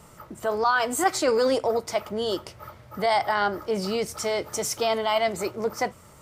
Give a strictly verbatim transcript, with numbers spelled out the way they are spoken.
the line. This is actually a really old technique that um, is used to, to scan an item. It looks at